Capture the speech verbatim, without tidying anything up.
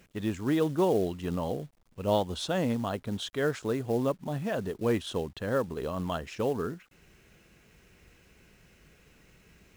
It is real gold, you know, but all the same I can scarcely hold up my head, it weighs so terribly on my shoulders."